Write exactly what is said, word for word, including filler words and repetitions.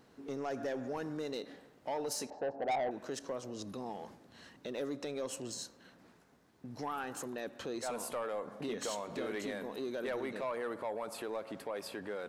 In like that one minute, all the success that I had with Crisscross was gone, and everything else was grind from that place. Got to start out, keep yes, going, do it again. Yeah, we again. call here, we call once you're lucky, twice you're good.